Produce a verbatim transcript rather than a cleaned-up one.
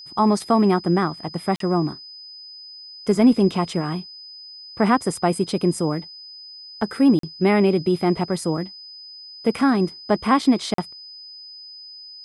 almost foaming out the mouth at the fresh aroma. Does anything catch your eye? Perhaps a spicy chicken sword? A creamy, marinated beef and pepper sword? The kind, but passionate chef